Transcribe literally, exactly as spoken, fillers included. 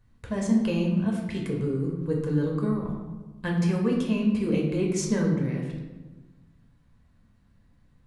Pleasant game of peekaboo with the little girl, until we came to a big snowdrift.